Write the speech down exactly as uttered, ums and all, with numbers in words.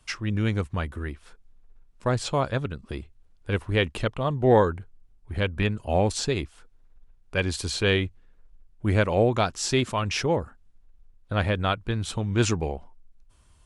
renewing of my grief, for I saw evidently that if we had kept on board, we had been all safe. That is to say, we had all got safe on shore, and I had not been so miserable